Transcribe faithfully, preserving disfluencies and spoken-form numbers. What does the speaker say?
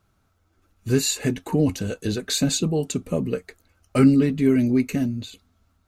This headquarter is accessible to public only during weekends.